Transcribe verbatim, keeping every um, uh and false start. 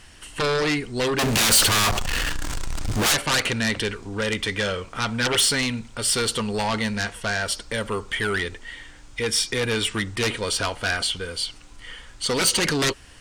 fully loaded desktop, Wi-Fi connected, ready to go. I've never seen a system log in that fast ever, period. It's, it is ridiculous how fast it is. So let's take a look